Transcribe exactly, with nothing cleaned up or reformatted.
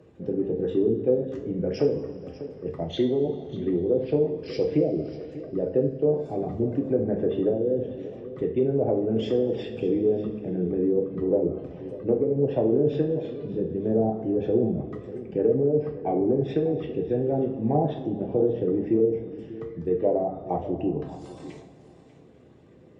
El vicepresidente inversor, expansivo, riguroso, social y atento a las múltiples necesidades que tienen los abulenses que viven en el medio rural. No queremos abulenses de primera y de segunda, queremos abulenses que tengan más y mejores servicios de cara a futuro.